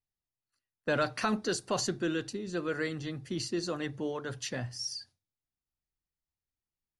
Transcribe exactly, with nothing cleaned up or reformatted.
There are countless possibilities of arranging pieces on a board of chess.